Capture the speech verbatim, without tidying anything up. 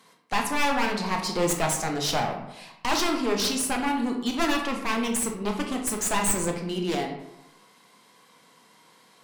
That's why I wanted to have today's guest on the show. As you'll hear, she's someone who, even after finding significant success as a comedian,